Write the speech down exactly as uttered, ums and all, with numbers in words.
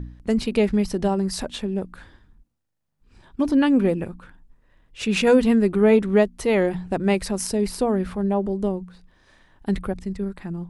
Then she gave Mister Darling such a look. Not an angry look. She showed him the great red tear that makes us so sorry for noble dogs, and crept into her kennel.